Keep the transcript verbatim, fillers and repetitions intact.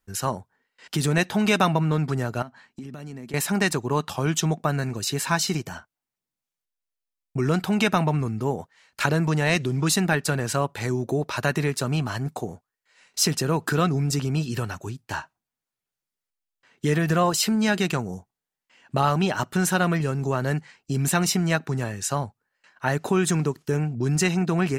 하면서 기존의 통계방법론 분야가 일반인에게 상대적으로 덜 주목받는 것이 사실이다. 물론 통계방법론도 다른 분야의 눈부신 발전에서 배우고 받아들일 점이 많고 실제로 그런 움직임이 일어나고 있다. 예를 들어 심리학의 경우 마음이 아픈 사람을 연구하는 임상심리학 분야에서 알코올 중독 등 문제 행동을